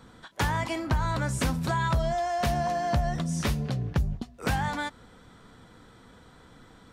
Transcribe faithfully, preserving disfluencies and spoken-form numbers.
I can buy myself flowers.